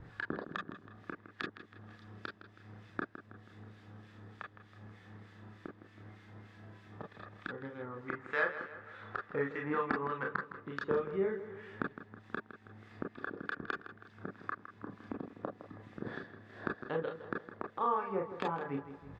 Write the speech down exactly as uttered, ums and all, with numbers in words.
We're going to reset. There's the only limit we showed here. And oh, you gotta be